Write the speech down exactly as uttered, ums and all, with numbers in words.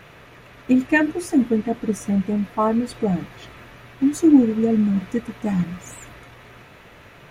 El campus se encuentra presente en Farmers Branch, un suburbio al norte de Dallas.